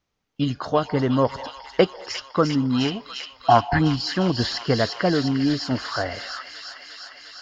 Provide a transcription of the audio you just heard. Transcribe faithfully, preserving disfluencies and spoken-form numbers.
Il croit qu'elle est morte excommuniée en punition de ce qu'elle a calomnié son frère.